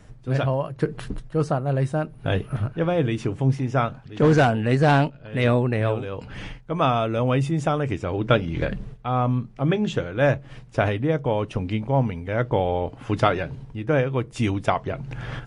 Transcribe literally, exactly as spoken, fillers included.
早晨好，早早晨啊，李生係一位李兆豐先生。早晨，李生你好，你好，你好。咁啊，兩位先生咧，其實好得意嘅。阿阿 Ming Sir 咧，就係呢一個重建光明嘅一個負責人，亦都係一個召集人。